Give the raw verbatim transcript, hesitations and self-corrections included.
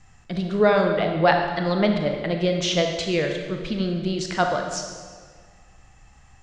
And he groaned and wept and lamented and again shed tears, repeating these couplets.